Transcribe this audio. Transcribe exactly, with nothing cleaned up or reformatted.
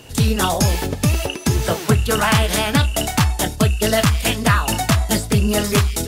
You know, so put your right hand up and put your left hand down and spin your lips